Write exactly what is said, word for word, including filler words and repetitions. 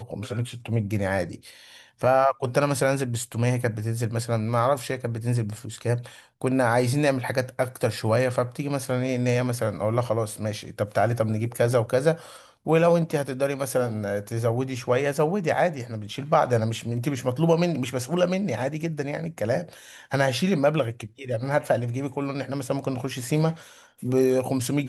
خمسمية ستمية جنيه عادي. فكنت انا مثلا انزل ب ستمية، هي كانت بتنزل مثلا، ما اعرفش هي كانت بتنزل بفلوس كام. كنا عايزين نعمل حاجات اكتر شويه، فبتيجي مثلا ايه ان هي مثلا اقول لها خلاص ماشي، طب تعالي طب نجيب كذا وكذا، ولو انت هتقدري مثلا تزودي شويه زودي عادي، احنا بنشيل بعض، انا مش انت مش مطلوبه مني، مش مسؤوله مني، عادي جدا يعني الكلام. انا هشيل المبلغ الكبير، يعني انا هدفع اللي في جيبي كله، ان احنا مثلا ممكن نخش سيما ب خمسمية